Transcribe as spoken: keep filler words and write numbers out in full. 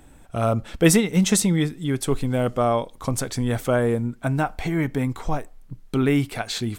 Um, but it's interesting you, you were talking there about contacting the F A and, and that period being quite bleak actually